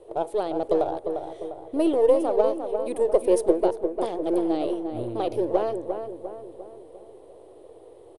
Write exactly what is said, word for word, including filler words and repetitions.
ออฟไลน์มาตลอดไม่รู้ด้วยซ้ำว่า YouTube กับ Facebook แบบต่างกันยังไงหมายถึงว่า